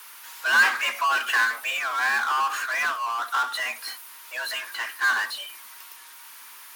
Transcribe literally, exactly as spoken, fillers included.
Black people can be aware of real-world objects using technology.